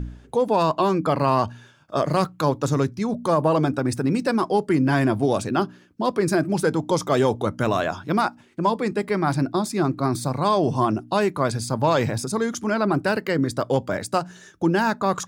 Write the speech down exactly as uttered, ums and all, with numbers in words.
kovaa, ankaraa rakkautta, se oli tiukkaa valmentamista, niin miten mä opin näinä vuosina? Mä opin sen, että musta ei tule koskaan joukkuepelaaja. Ja mä, ja mä opin tekemään sen asian kanssa rauhan aikaisessa vaiheessa. Se oli yksi mun elämän tärkeimmistä opeista, kun nämä kaksi